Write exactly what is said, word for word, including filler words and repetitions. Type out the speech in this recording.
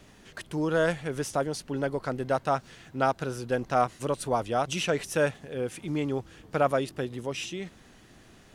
które wystawią wspólnego kandydata na prezydenta Wrocławia. Dzisiaj chcę w imieniu Prawa i Sprawiedliwości